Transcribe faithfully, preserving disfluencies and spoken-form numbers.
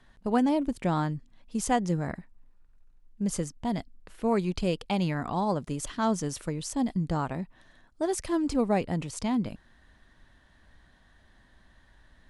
But when they had withdrawn, he said to her, "Missus Bennet, before you take any or all of these houses for your son and daughter, let us come to a right understanding."